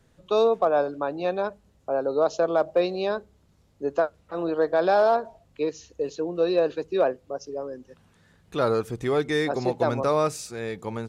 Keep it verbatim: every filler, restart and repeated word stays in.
Todo para el mañana, para lo que va a ser la peña de tango y recalada, que es el segundo día del festival, básicamente. Claro, el festival que, Así como estamos. comentabas, eh, comenzó